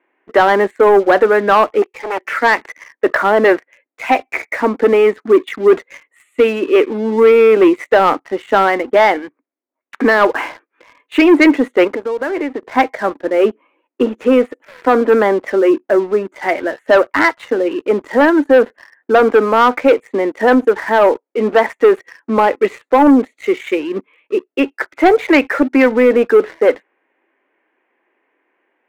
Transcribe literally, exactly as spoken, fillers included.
dinosaur, whether or not it can attract the kind of tech companies which would see it really start to shine again. Now, Shein's interesting because although it is a tech company, it is fundamentally a retailer. So actually, in terms of London markets and in terms of how investors might respond to Shein, it, it potentially could be a really good fit.